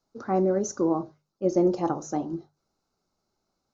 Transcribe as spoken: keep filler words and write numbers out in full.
Primary School is in Kettlesing.